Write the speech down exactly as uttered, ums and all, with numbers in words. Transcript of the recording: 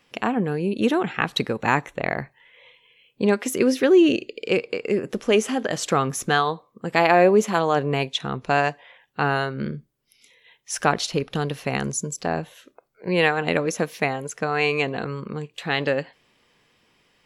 I don't know, you, you don't have to go back there. You know, because it was really, it, it, the place had a strong smell. Like I, I always had a lot of nag champa, um, scotch taped onto fans and stuff, you know, and I'd always have fans going and I'm like trying to